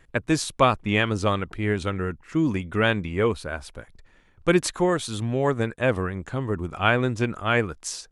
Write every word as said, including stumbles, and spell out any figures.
At this spot, the Amazon appears under a truly grandiose aspect, but its course is more than ever encumbered with islands and islets,